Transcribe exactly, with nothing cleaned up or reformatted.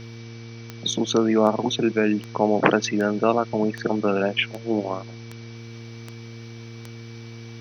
Sucedió a Roosevelt como presidente de la Comisión de Derechos Humanos.